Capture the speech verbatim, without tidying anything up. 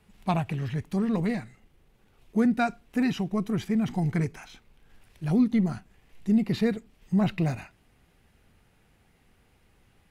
para que los lectores lo vean. Cuenta tres o cuatro escenas concretas. La última tiene que ser más clara.